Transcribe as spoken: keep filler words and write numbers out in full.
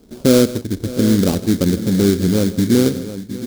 se, protože se s tím vrátili tam, kde jsme byli v minulém týdnu.